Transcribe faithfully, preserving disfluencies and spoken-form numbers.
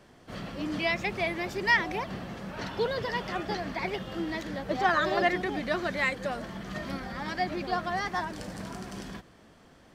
ইন্ডিয়াতে ট্রেন আসে না আগে কোনো জায়গায় থামতে না ডাইরেক্ট খুলনা চলে যায়। চল আমাদের একটু ভিডিও করে আই চল। আমাদের ভিডিও করে